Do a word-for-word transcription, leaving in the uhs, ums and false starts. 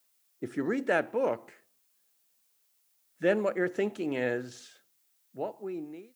if you read that book, then what you're thinking is, what we need